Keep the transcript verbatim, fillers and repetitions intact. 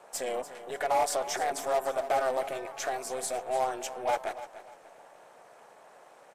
Two, you can also transfer over the better looking translucent orange weapon.